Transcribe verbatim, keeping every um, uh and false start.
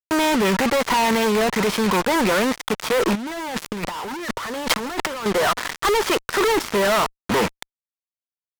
멜그대 사연에 이어 들으신 곡은 여행 스케치의 운명이었습니다. 오늘 반응이 정말 뜨거운데요. 하나씩 소개해주세요. 네.